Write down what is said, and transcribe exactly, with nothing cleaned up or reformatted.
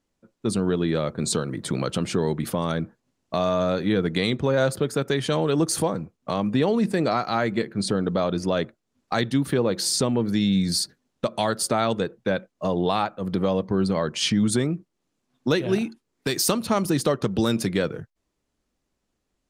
doesn't really uh, concern me too much. I'm sure it'll be fine. Uh, yeah, the gameplay aspects that they've shown, it looks fun. Um, the only thing I, I get concerned about is like, I do feel like some of these, the art style that that a lot of developers are choosing lately, yeah. they sometimes they start to blend together.